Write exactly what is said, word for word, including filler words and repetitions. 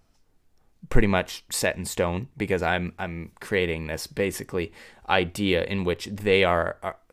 pretty much set in stone, because I'm I'm creating this basically idea in which they are, are